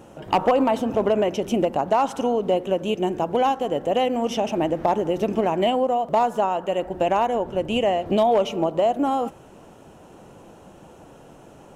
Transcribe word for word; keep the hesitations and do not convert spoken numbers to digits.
Apoi mai sunt probleme ce țin de cadastru, de clădiri neîntabulate, de terenuri și așa mai departe. De exemplu, la Neuro, baza de recuperare, o clădire nouă și modernă.